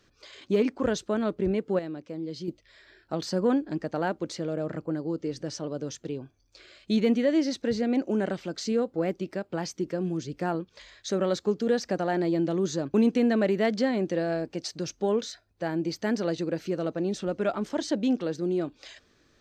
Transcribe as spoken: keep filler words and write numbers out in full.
I a ell correspon el primer poema que han llegit. El segon, en català, potser l'haureu reconegut, és de Salvador Espriu. Identidades és precisament una reflexió poètica, plàstica, musical, sobre les cultures catalana i andalusa. Un intent de maridatge entre aquests dos pols tan distants a la geografia de la península, però amb força vincles d'unió.